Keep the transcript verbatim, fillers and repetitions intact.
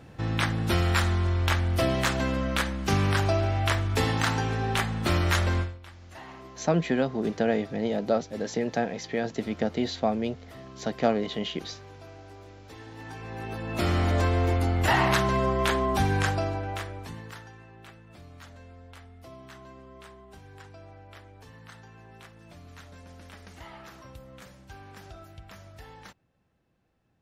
Some children who interact with many adults at the same time experience difficulties forming secure relationships.